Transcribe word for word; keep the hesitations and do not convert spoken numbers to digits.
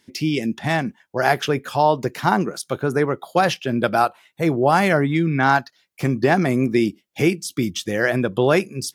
T and Penn were actually called to Congress because they were questioned about, hey, why are you not condemning the hate speech there and the blatant